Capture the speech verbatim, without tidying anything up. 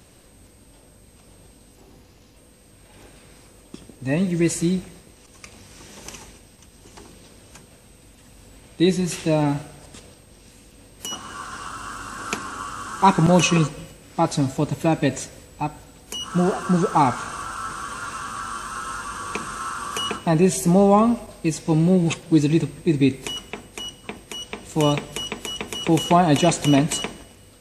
Then you will see this is the up motion button for the flatbed. Up, move, move up. And this small one is for move with a little, little bit for for fine adjustment.